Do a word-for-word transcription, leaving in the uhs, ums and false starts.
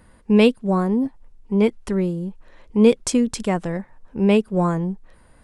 Make one, knit three, knit two together, make one,